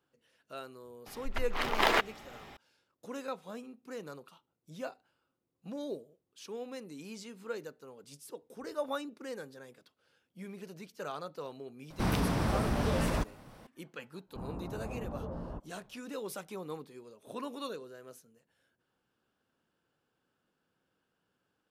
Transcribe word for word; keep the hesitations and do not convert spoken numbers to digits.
あのそういった野球ができたらこれがファインプレーなのか、いやもう正面でイージーフライだったのが実はこれがファインプレーなんじゃないかという見方できたら、あなたはもう右手に一杯グッと飲んでいただければ野球でお酒を飲むということはこのことでございますんで。